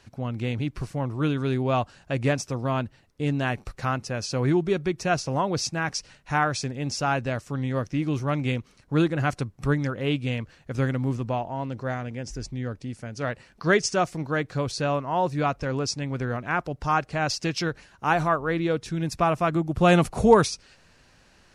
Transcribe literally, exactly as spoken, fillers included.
one game. He performed really, really well against the run in that contest. So he will be a big test, along with Snacks Harrison inside there for New York. The Eagles' run game really going to have to bring their A game if they're going to move the ball on the ground against this New York defense. All right, great stuff from Greg Cosell, and all of you out there listening, whether you're on Apple Podcasts, Stitcher, iHeartRadio, TuneIn, Spotify, Google Play, and of course,